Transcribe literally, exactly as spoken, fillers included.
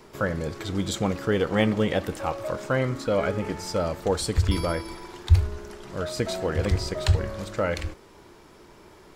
frame is, because we just want to create it randomly at the top of our frame. So I think it's uh, four sixty by, or six forty. I think it's six forty. Let's try